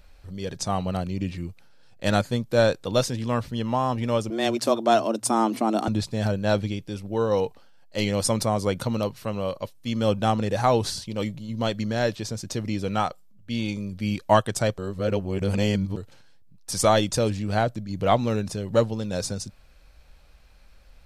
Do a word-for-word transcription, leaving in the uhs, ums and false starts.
for me at a time when I needed you. And I think that the lessons you learn from your mom, you know, as a man, we talk about it all the time, trying to understand how to navigate this world. And, you know, sometimes like coming up from a, a female dominated house, you know, you, you might be mad at your sensitivities are not being the archetype or whatever the name society tells you have to be. But I'm learning to revel in that sense.